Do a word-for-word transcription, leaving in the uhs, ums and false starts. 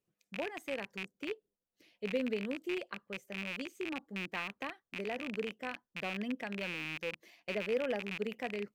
Buonasera a tutti e benvenuti a questa nuovissima puntata della rubrica Donne in cambiamento. È davvero la rubrica del